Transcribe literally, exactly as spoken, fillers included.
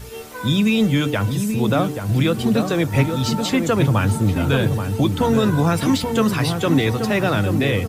이 위인 뉴욕 양키스보다 무려 팀 득점이 백이십칠 점이 더 많습니다. 네. 보통은 뭐 한 삼십 점, 사십 점 내에서 차이가 나는데